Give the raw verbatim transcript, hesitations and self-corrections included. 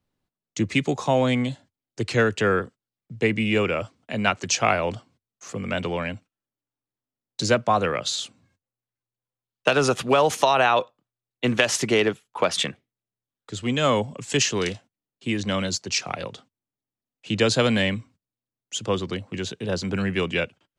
Do people calling the character Baby Yoda and not the child from The Mandalorian, does that bother us? That is a well thought out investigative question. Because we know officially he is known as the child. He does have a name, supposedly. We just it hasn't been revealed yet.